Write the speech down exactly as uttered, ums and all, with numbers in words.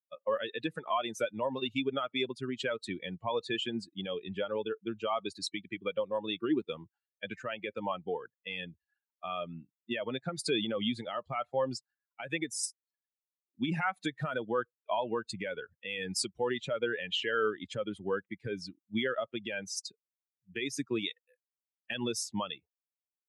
or a, a different audience that normally he would not be able to reach out to. And politicians, you know, in general, their their job is to speak to people that don't normally agree with them and to try and get them on board. And um, yeah, when it comes to, you know, using our platforms, I think it's, we have to kind of work, all work together and support each other and share each other's work, because we are up against basically endless money.